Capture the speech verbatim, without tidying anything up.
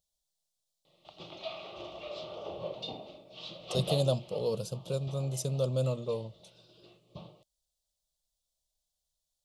Sabes que a mí tampoco, pero siempre andan diciendo al menos los